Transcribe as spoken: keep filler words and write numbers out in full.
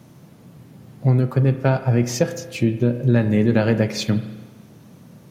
On ne connaît pas avec certitude l'année de la rédaction.